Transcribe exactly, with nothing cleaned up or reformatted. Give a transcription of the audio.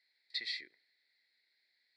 tissue.